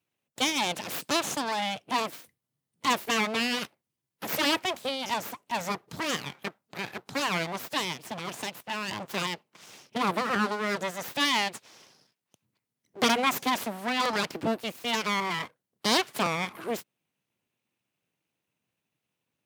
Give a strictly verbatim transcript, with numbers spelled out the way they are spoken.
good, especially if if they're not. So I think he is, is a player, a, a player in the stands, you know, since they're into, you know, the early world is the stands. But in this case, a real, like, Kabuki theater actor who's